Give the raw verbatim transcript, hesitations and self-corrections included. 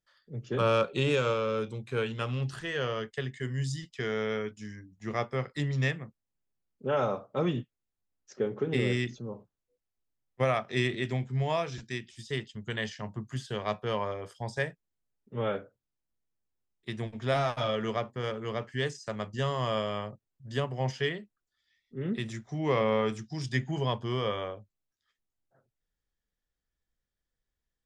Ok. Euh, et euh, donc, euh, il m'a montré euh, quelques musiques euh, du, du rappeur Eminem. Ah, ah oui, c'est quand même connu, ouais, Et effectivement. voilà. Et, et donc, moi, j'étais, tu sais, tu me connais, je suis un peu plus euh, rappeur euh, français. Ouais. Et donc là, euh, le rap, le rap U S, ça m'a bien, euh, bien branché. Et Hmm. du coup, euh, du coup, je découvre un peu. euh,